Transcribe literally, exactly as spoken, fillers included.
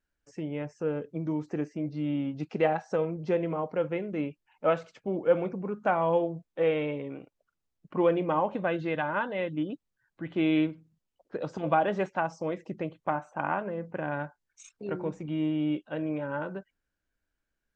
Sim, essa indústria, assim, de de criação de animal para vender. Eu acho que, tipo, é muito brutal, eh, para o animal que vai gerar, né, ali, porque são várias gestações que tem que passar, né, para para Sim. conseguir a ninhada.